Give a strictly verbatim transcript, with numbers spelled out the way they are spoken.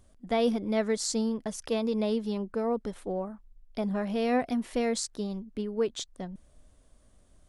They had never seen a Scandinavian girl before, and her hair and fair skin bewitched them.